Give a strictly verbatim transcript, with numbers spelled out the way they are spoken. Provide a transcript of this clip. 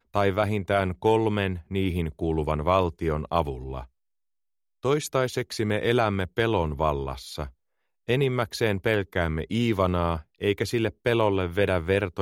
tai vähintään kolmen niihin kuuluvan valtion avulla. Toistaiseksi me elämme pelon vallassa. Enimmäkseen pelkäämme Iivanaa, eikä sille pelolle vedä vertoja